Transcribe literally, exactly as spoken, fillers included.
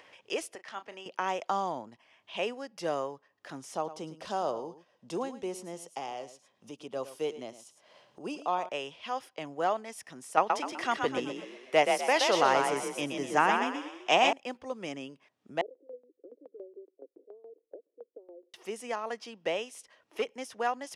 It's the company I own, Haywood Doe Consulting Co., doing business as Vicky Doe Fitness. We are a health and wellness consulting company that specializes in designing and implementing physiology-based fitness wellness